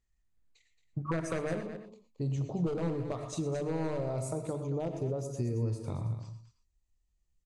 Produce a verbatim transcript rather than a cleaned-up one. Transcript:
Comment ça va? Et du coup, ben là, on est parti vraiment à cinq heures du mat. Et là, c'était ouais, c'était un,